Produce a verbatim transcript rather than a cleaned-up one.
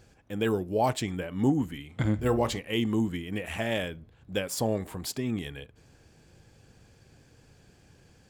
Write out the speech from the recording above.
and they were watching that movie. Mm-hmm. They were watching a movie, and it had that song from Sting in it.